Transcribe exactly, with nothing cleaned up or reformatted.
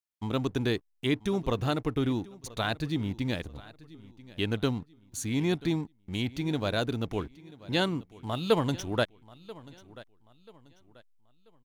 സംരംഭത്തിന്റെ ഏറ്റവും പ്രധാനപ്പെട്ട ഒരു സ്ട്രാറ്റജി മീറ്റിംഗ് ആയിരുന്നു, എന്നിട്ടും സീനിയർ ടീം മീറ്റിംഗിന് വരാതിരുന്നപ്പോൾ ഞാൻ നല്ലവണ്ണം ചൂടായി.